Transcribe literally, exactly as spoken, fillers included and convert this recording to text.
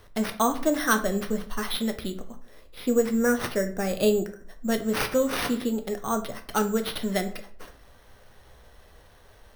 As often happens with passionate people, she was mastered by anger, but was still seeking an object on which to vent it.